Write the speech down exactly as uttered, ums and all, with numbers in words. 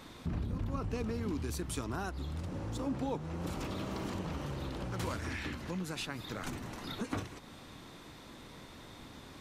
Eu tô até meio decepcionado. Só um pouco. Agora, vamos achar a entrada.